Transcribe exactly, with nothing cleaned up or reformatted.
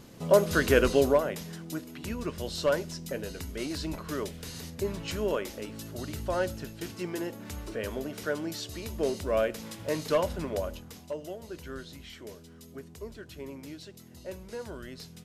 Unforgettable ride with beautiful sights and an amazing crew. Enjoy a forty-five to fifty minute family-friendly speedboat ride and dolphin watch along the Jersey Shore with entertaining music and memories